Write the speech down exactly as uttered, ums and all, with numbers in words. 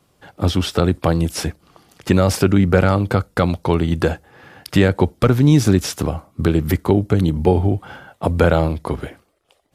a zůstali panici. Ti následují beránka kamkoliv jde. Ti jako první z lidstva byli vykoupeni Bohu a beránkovi.